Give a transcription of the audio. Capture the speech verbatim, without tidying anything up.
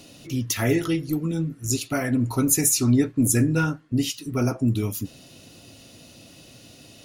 Die Teilregionen sich bei einem konzessionierten Sender nicht überlappen dürfen.